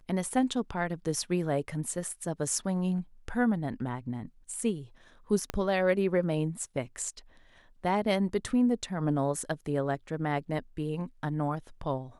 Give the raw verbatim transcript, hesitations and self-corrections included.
An essential part of this relay consists of a swinging, permanent magnet, C, whose polarity remains fixed, that end between the terminals of the electromagnet being a north pole.